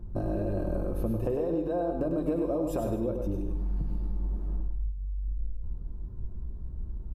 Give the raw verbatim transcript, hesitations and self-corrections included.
فمتهيألي ده ده مجاله اوسع دلوقتي.